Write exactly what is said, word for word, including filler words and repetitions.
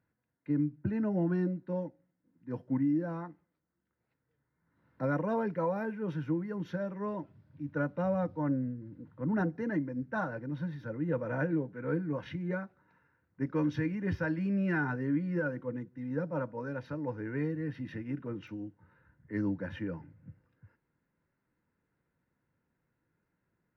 que en pleno momento de oscuridad agarraba el caballo, se subía a un cerro y trataba con, con una antena inventada, que no sé si servía para algo, pero él lo hacía, de conseguir esa línea de vida, de conectividad para poder hacer los deberes y seguir con su educación.